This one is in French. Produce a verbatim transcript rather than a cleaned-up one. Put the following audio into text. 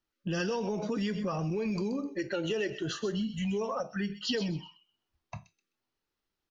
La langue employée par Mwengo est un dialecte swahili du Nord appelé Kiamu.